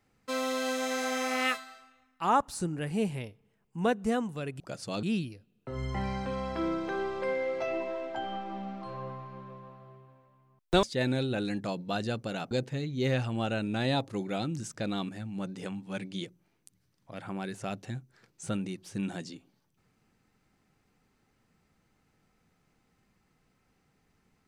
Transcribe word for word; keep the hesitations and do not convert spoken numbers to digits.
आप सुन रहे हैं मध्यम वर्ग का स्वागत। चैनल ललन टॉप बाजा पर स्वागत है। यह है हमारा नया प्रोग्राम जिसका नाम है मध्यम वर्गीय और हमारे साथ हैं संदीप सिन्हा जी।